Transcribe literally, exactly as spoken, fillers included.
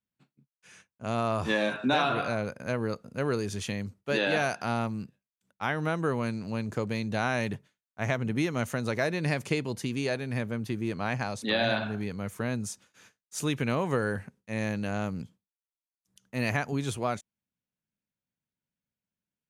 Uh, yeah, no, that, uh, that, re- that really is a shame. But yeah. yeah, um, I remember when, when Cobain died, I happened to be at my friend's. Like, I didn't have cable T V. I didn't have M T V at my house. But yeah. I happened to be at my friend's sleeping over. And, um, and it ha- we just watched